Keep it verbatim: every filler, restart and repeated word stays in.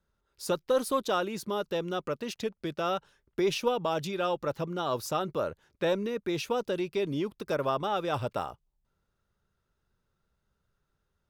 સત્તરસો ચાલીસમાં તેમના પ્રતિષ્ઠિત પિતા પેશવા બાજીરાવ પ્રથમના અવસાન પર તેમને પેશવા તરીકે નિયુક્ત કરવામાં આવ્યા હતા.